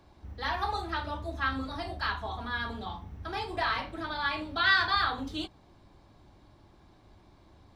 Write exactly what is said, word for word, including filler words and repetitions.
แล้วถ้ามึงทำรถกูพังมึงต้องให้กูกราบขอขมามึงเหรอถ้าไม่ให้กูด่ากูทำอะไรมึงบ้าเปล่ามึงคิด